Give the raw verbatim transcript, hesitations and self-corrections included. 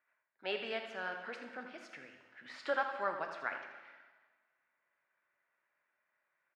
Maybe it's a person from history who stood up for what's right.